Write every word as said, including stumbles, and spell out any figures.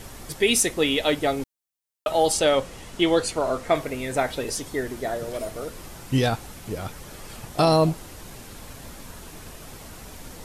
He's basically a young... Also, he works for our company and is actually a security guy or whatever. Yeah, yeah. Um...